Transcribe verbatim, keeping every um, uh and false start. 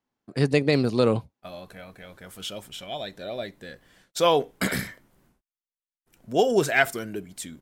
His nickname is Little. Oh, okay, okay, okay. For sure, for sure. I like that. I like that. So, what was after N W two?